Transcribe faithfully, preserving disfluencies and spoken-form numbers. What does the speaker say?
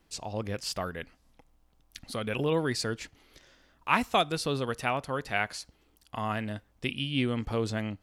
let's all get started. So I did a little research. I thought this was a retaliatory tax on the E U imposing